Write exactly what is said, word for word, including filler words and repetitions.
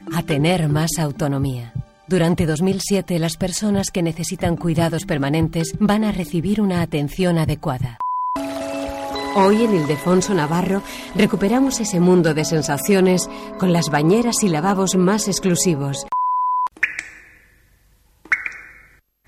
a tener más autonomía. Durante dos mil siete, las personas que necesitan cuidados permanentes van a recibir una atención adecuada. Hoy en Ildefonso Navarro recuperamos ese mundo de sensaciones con las bañeras y lavabos más exclusivos.